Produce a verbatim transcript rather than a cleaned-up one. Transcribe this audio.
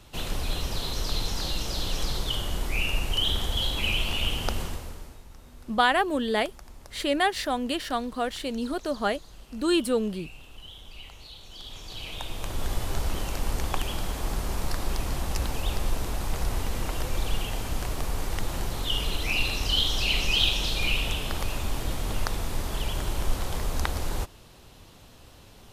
বারামুল্লায় সেনার সঙ্গে সংঘর্ষে নিহত হয় দুই জঙ্গি।